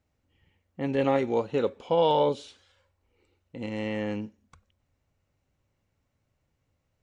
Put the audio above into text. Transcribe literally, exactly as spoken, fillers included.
And then I will hit a pause and